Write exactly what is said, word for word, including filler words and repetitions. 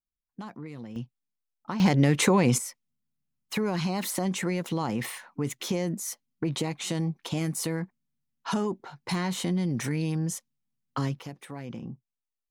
Not really. I had no choice. Through a half-century of life, with kids, rejection, cancer, hope, passion, and dreams, I kept writing.